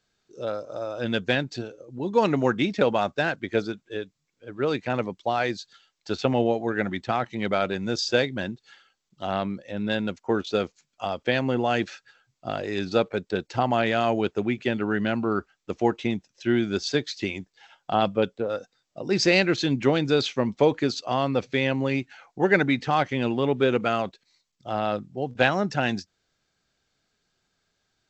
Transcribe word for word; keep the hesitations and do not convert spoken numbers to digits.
uh, uh, an event. Uh, we'll go into more detail about that because it, it, it really kind of applies to some of what we're going to be talking about in this segment. Um, and then, of course, uh, uh, Family Life uh, is up at uh, Tamaya with the Weekend to Remember, the fourteenth through the sixteenth. Uh, but uh, Lisa Anderson joins us from Focus on the Family. We're going to be talking a little bit about, uh, well, Valentine's